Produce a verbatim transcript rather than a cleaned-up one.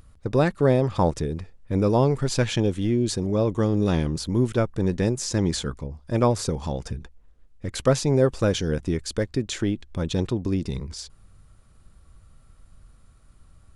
The black ram halted, and the long procession of ewes and well-grown lambs moved up in a dense semicircle and also halted, expressing their pleasure at the expected treat by gentle bleatings.